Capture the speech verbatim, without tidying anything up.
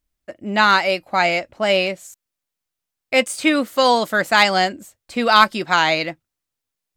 not a quiet place. It's too full for silence, too occupied.